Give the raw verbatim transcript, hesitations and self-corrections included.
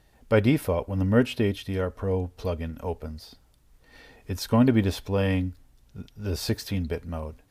By default, when the Merge to H D R Pro plugin opens, it's going to be displaying the sixteen bit mode.